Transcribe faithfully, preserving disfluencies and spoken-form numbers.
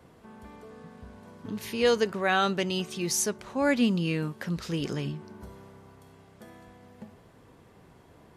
And feel the ground beneath you supporting you completely.